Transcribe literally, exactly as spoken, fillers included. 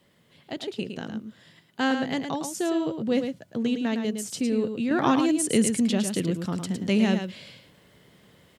educate them. Um, and also with lead magnets too, your audience is congested with content. They have